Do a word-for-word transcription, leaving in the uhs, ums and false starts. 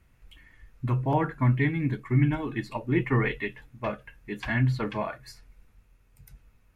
The pod containing the criminal is obliterated, but his hand survives.